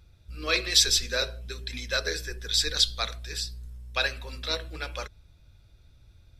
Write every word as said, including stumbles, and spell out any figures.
No hay necesidad de utilidades de terceras partes para encontrar una partida.